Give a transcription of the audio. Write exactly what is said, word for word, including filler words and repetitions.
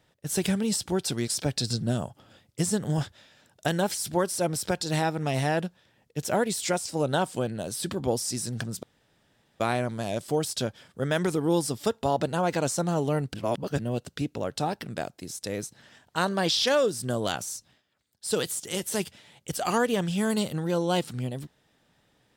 It's like, how many sports are we expected to know? Isn't one, enough sports I'm expected to have in my head? It's already stressful enough when uh, Super Bowl season comes by and I'm uh, forced to remember the rules of football, but now I gotta somehow learn to know what the people are talking about these days on my shows, no less. So it's it's like, it's already, I'm hearing it in real life. I'm hearing every